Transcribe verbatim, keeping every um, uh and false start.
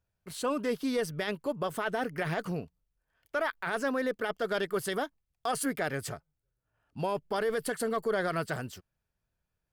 वर्षौँदेखि यस ब्याङ्कको वफादार ग्राहक हुँ, तर आज मैले प्राप्त गरेको सेवा अस्वीकार्य छ। म पर्यवेक्षकसँग कुरा गर्न चाहन्छु।